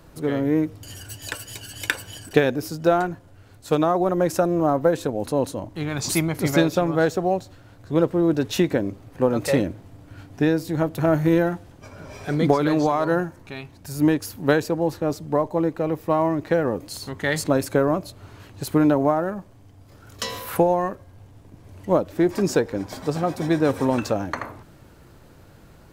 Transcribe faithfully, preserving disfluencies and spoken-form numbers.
It's okay. Gonna be, okay, this is done. So now we're gonna make some uh, vegetables also. You're gonna steam a few vegetables? Steam some vegetables. We're gonna put it with the chicken, Florentine. Okay. This you have to have here. Boiling vegetable. water. Okay. This is mixed vegetables. Has broccoli, cauliflower, and carrots. Okay. Sliced carrots. Just put in the water for what? fifteen seconds. Doesn't have to be there for a long time.